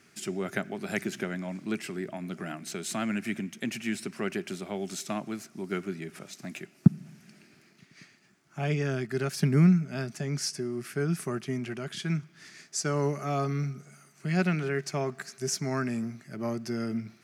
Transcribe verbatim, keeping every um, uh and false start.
to work out what the heck is going on literally on the ground. So Simon, if you can introduce the project as a whole to start with, we'll go with you first. Thank you. Hi, uh, good afternoon. Uh, thanks to Phil for the introduction. So um, we had another talk this morning about the